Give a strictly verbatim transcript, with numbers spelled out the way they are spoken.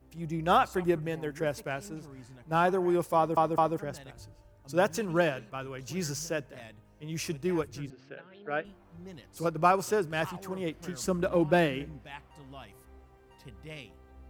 If you do not forgive men their trespasses, neither will your Father Father Father trespasses. So that's in red, by the way. Jesus said that. And you should do what Jesus said, right? So what the Bible says, Matthew twenty-eight, teach them to obey. Today,